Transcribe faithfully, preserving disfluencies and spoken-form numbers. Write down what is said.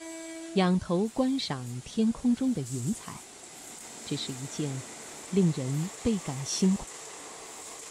仰头观赏天空中的云彩，这是一件令人倍感辛苦。